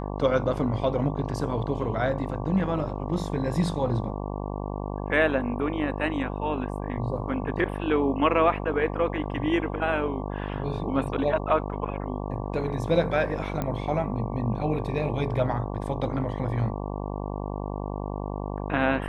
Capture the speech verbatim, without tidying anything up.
تقعد بقى في المحاضره ممكن تسيبها وتخرج عادي، فالدنيا بقى بص في اللذيذ خالص بقى. فعلا دنيا تانية خالص. بالظبط. كنت طفل ومرة واحدة بقيت راجل كبير بقى و... بص- ومسؤوليات بالظبط. أكبر و... انت بالنسبه لك بقى ايه احلى مرحله من, من اول ابتدائي لغايه جامعه، بتفضل انهي مرحله فيهم؟ آه